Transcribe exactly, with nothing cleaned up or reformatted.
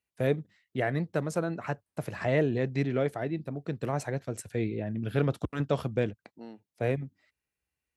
فاهم؟ يعني انت مثلا حتى في الحياه اللي هي الديلي لايف عادي، انت ممكن تلاحظ حاجات فلسفيه يعني من غير ما تكون انت واخد بالك. مم. فاهم؟